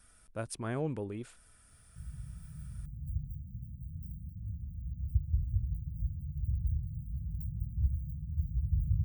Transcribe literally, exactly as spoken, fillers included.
That's my own belief.